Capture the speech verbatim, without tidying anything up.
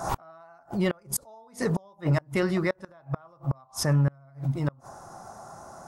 uh, you know, it's always evolving until you get to that ballot box and, uh, you know,